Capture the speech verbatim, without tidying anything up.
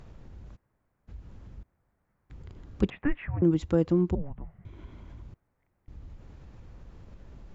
почитай чего-нибудь по этому поводу.